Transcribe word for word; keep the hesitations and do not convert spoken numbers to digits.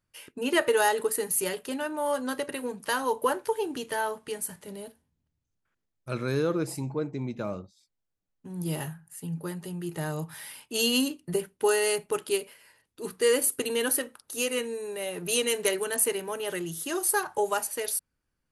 Mira, pero algo esencial que no hemos, no te he preguntado, ¿cuántos invitados piensas tener? Alrededor de cincuenta invitados. Ya, cincuenta invitados. Y después, porque ustedes primero se quieren, eh, vienen de alguna ceremonia religiosa o va a ser